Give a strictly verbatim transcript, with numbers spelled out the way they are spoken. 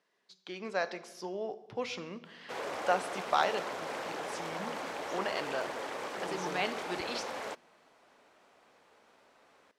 gegenseitig so pushen, dass die beide Profit ziehen ohne Ende. Also im Moment würde ich